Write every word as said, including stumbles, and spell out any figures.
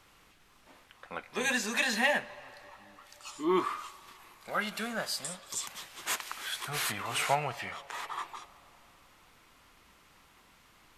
Look, look at his look at his hand. Ooh. Why are you doing that, Snoop? Snoopy, what's wrong with you?